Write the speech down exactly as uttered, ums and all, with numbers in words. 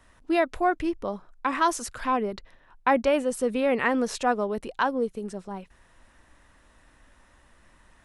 We are poor people. Our house is crowded. Our days a severe and endless struggle with the ugly things of life.